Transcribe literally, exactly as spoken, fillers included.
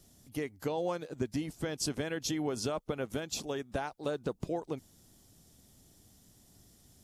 get going. The defensive energy was up, and eventually that led to Portland